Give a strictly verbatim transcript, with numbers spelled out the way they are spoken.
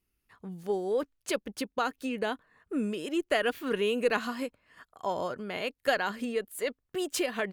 وہ چپچپا کیڑا میری طرف رینگ رہا ہے اور میں کراہیت سے پیچھے ہٹ